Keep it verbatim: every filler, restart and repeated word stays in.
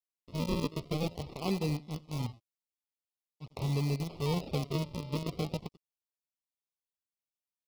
¿sabes lo que estaba pasando? Y, y, y, y cuando me dijo eso, entonces yo me siento